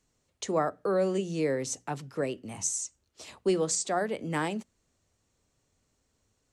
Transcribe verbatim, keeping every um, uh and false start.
to our early years of greatness. We will start at nine